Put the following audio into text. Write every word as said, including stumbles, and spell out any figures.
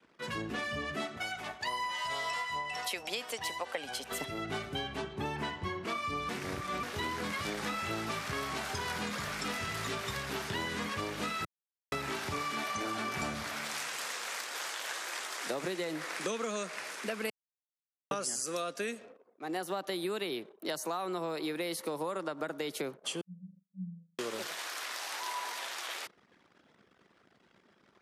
Чи вб'ється, чи покалічиться. Добрий день. Доброго. Добрий. Вас звати? Мене звати Юрій. Я славного єврейського города Бердичів. Чудово.